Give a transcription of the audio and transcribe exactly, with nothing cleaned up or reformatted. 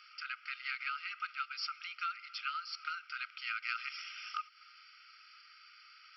तलब कर लिया गया है। पंजाब असेंबली का इजलास कल तलब किया गया है।